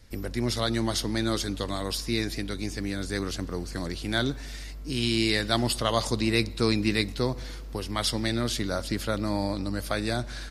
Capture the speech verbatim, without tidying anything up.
Invertimos al año más o menos en torno a los cien, ciento quince millones de euros en producción original y damos trabajo directo, indirecto, pues más o menos, si la cifra no, no me falla,